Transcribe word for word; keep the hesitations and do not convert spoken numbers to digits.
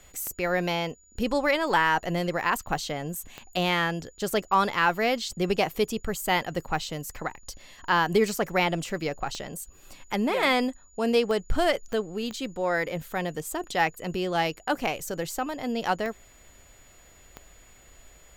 experiment. People were in a lab and then they were asked questions, and just like on average, they would get fifty percent of the questions correct. Um, they were just like random trivia questions. And then yeah. when they would put the Ouija board in front of the subject and be like, okay, so there's someone in the other